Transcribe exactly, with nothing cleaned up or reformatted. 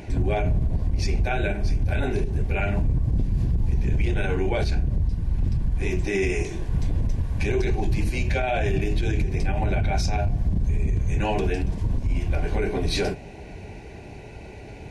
este lugar y se instalan, se instalan desde temprano, este, bien a la uruguaya. Este, creo que justifica el hecho de que tengamos la casa eh, en orden y en las mejores condiciones.